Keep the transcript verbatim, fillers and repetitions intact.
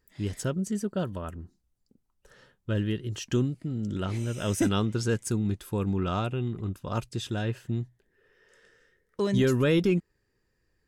Jetzt haben Sie sogar warm. Weil wir in stundenlanger Auseinandersetzung mit Formularen und Warteschleifen. Und You're waiting.